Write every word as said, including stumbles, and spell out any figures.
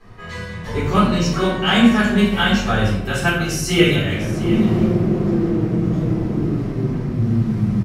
Wir konnten den Strom einfach nicht einspeisen. Das hat mich sehr geärgert.